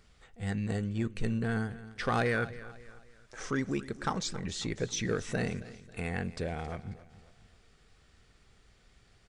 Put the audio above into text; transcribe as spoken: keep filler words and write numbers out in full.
And then you can uh, try a free week of counseling to see if it's your thing. And um,